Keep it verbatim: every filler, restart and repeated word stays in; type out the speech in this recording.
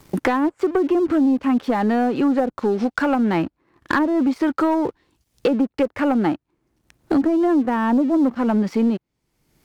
गासिबो गेमफोरनि थांखियानो इउजारखौ हुक खालामनाय आरो बिसोरखौ एडिक्टेड खालामनाय। ओंखायनो आं दानो बन्द' खालामनोसै नै।